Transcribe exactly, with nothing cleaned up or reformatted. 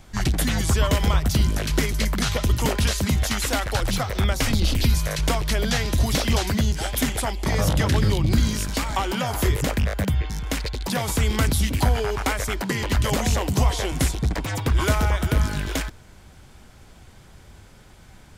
two zero on my G. Baby, pick up the Glock, just leave two side. Got a trap mass in the streets. Dark and lane, call she on me. Two ton pairs, get on your knees. I love it. Y'all say man too cold. I say baby girl, we some Russians. Like